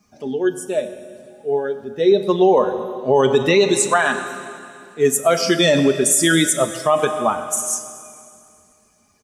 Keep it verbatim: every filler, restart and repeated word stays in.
The Lord's Day, or the Day of the Lord, or the Day of His Wrath, is ushered in with a series of trumpet blasts.